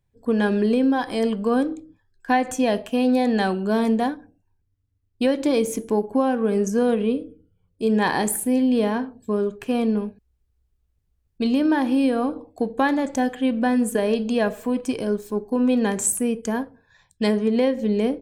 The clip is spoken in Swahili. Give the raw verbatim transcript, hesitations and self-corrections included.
kuna mlima Elgon kati ya Kenya na Uganda. Yote isipokuwa Rwenzori ina asili ya volcano. Milima hiyo kupanda takriban zaidi ya futi elfu kumi na sita na vile vile